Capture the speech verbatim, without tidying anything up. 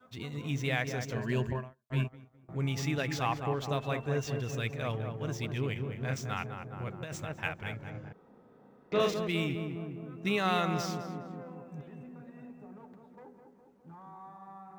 easy access to real pornography. When you see like softcore stuff like this, you're just like, oh, what is he doing? That's not what. That's not happening. It's supposed to be Theon's